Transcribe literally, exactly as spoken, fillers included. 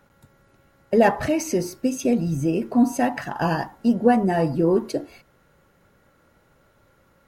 La presse spécialisée consacre à Iguana Yacht